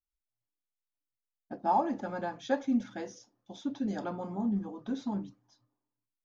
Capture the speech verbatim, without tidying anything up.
La parole est à Madame Jacqueline Fraysse, pour soutenir l'amendement numéro deux cent huit.